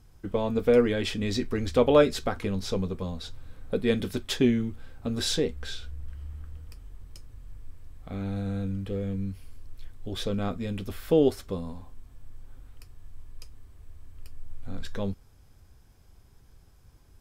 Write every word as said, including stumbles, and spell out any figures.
bar, and the variation is it brings double eights back in on some of the bars at the end of the two and the six, and um, also now at the end of the fourth bar. Now it's gone.